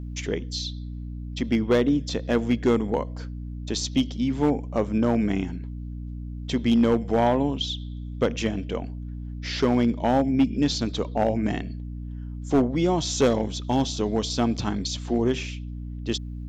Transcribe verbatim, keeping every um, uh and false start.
straits, to be ready to every good work, to speak evil of no man, to be no brawlers, but gentle, showing all meekness unto all men. For we ourselves also were sometimes foolish,